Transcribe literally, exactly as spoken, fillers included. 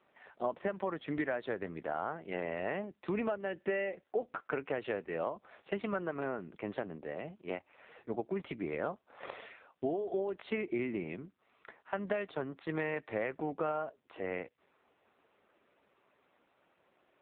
업 템포를 준비를 하셔야 됩니다. 예. 둘이 만날 때 꼭 그렇게 하셔야 돼요. 셋이 만나면 괜찮은데, 예. 요거 꿀팁이에요. 오오칠일 님, 한 달 전쯤에 배구가 제,